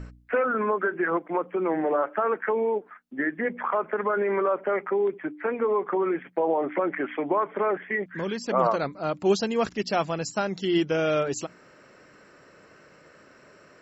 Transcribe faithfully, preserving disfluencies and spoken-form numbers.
تل موږ د حکومتونو ملاتړ کوو د دې په خاطر باندې ملاتړ کوو چې څنګه وکولای شي په افغانستان کې ثبات راشي. مولوي صاحب محترم، په اوسني وخت کې چې افغانستان کې د اسلام